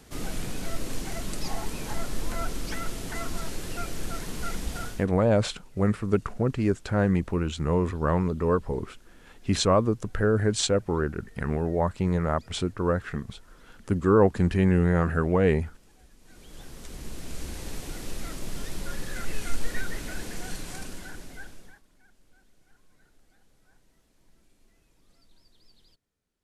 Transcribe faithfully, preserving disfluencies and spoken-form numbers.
And last, when for the twentieth time he put his nose around the doorpost, he saw that the pair had separated and were walking in opposite directions, the girl continuing on her way,